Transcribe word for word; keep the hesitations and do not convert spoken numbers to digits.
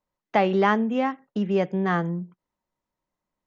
Tailandia y Vietnam.